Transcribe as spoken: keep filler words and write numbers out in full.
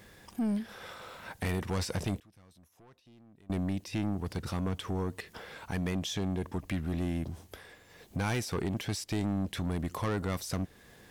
Mm. And it was, I think, two thousand fourteen, in a meeting with a dramaturg, I mentioned it would be really nice or interesting to maybe choreograph some